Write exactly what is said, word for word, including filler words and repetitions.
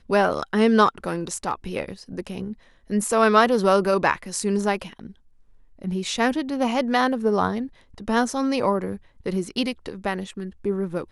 "Well, I am not going to stop here," said the king, "and so I might as well go back as soon as I can." And he shouted to the head man of the line to pass on the order that his edict of banishment be revoked.